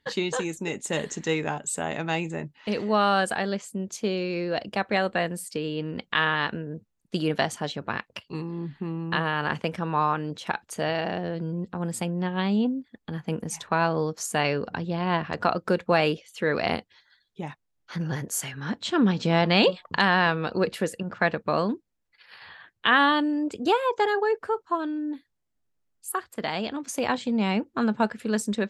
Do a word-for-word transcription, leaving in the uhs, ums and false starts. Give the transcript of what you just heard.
opportunity, isn't it, to, to do that? So amazing. It was. I listened to Gabrielle Bernstein, um, The Universe Has Your Back. Mm-hmm. And I think I'm on chapter, I want to say nine, and I think there's twelve. So uh, yeah, I got a good way through it. Yeah. And learned so much on my journey, um, which was incredible. And yeah, then I woke up on Saturday, and obviously, as you know, on the podcast, if you listen to